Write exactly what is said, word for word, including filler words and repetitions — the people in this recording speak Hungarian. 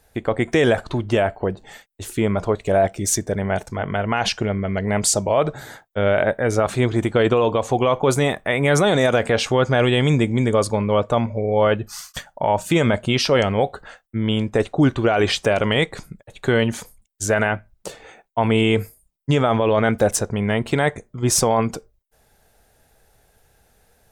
akik, akik tényleg tudják, hogy egy filmet hogy kell elkészíteni, mert, mert máskülönben meg nem szabad ezzel a filmkritikai dologgal foglalkozni. Engem ez nagyon érdekes volt, mert ugye mindig, mindig azt gondoltam, hogy a filmek is olyanok, mint egy kulturális termék, egy könyv, zene, ami nyilvánvalóan nem tetszett mindenkinek, viszont